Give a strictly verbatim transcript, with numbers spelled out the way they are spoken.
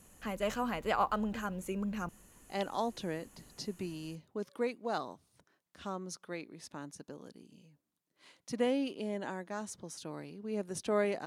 หายใจเข้าหายใจออกอ่ะมึงทำซิมึงทำ and alter it to be with great wealth comes great responsibility. Today in our gospel story, we have the story